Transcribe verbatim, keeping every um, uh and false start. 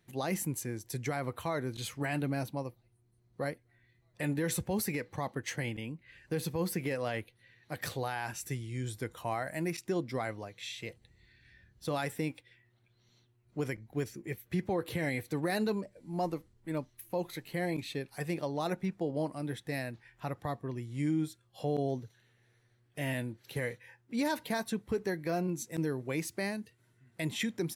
licenses to drive a car to just random ass mother, right? And they're supposed to get proper training. They're supposed to get like a class to use the car, and they still drive like shit. So I think with a with if people are carrying, if the random mother, you know, folks are carrying shit, I think a lot of people won't understand how to properly use, hold, and carry. You have cats who put their guns in their waistband and shoot them